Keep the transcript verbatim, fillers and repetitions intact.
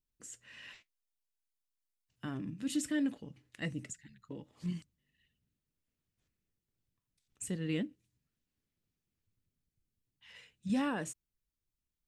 um, which is kind of cool. I think it's kind of cool. Say it again. Yes.